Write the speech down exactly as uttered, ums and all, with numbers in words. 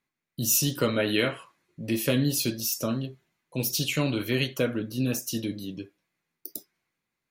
Ici comme ailleurs, des familles se distinguent, constituant de véritables dynasties de guides.